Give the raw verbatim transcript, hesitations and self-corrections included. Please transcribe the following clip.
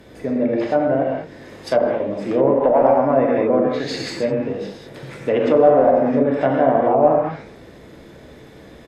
Del estándar se reconoció toda la gama de colores existentes. De hecho, la redacción del estándar hablaba